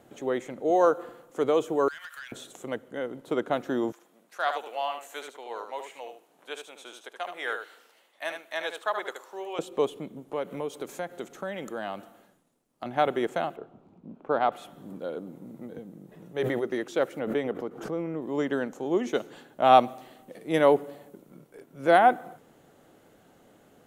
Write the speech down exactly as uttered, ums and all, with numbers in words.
situation, or for those who are immigrants from the, uh, to the country who've traveled long physical or emotional distances to come here. And, and it's probably the cruelest but most effective training ground on how to be a founder. Perhaps, uh, maybe with the exception of being a platoon leader in Fallujah. Um, you know, that